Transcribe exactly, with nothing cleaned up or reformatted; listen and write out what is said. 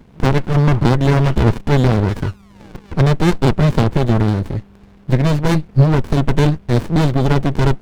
કાર્યક્રમમાં ભાગ લેવા માટે ઓસ્ટ્રેલિયા આવ્યા છે અને તે આપણી સાથે જોડાયા છે. જિગ્નેશભાઈ, હું વત્સલ પટેલ એસબીએસ ગુજરાતી તરફ